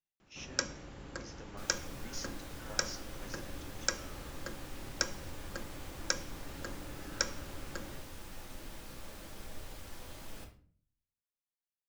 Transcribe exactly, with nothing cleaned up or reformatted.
Shep is the most recent vice president.